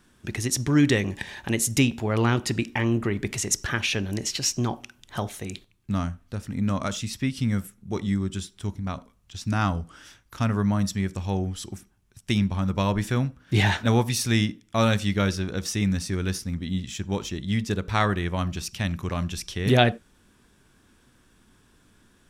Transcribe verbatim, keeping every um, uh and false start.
because it's brooding and it's deep. We're allowed to be angry because it's passion, and it's just not healthy. No, definitely not. Actually, speaking of what you were just talking about just now, kind of reminds me of the whole sort of theme behind the Barbie film. Yeah. Now, obviously, I don't know if you guys have, have seen this who are listening, but you should watch it. You did a parody of I'm Just Ken called I'm Just Kid. Yeah. I-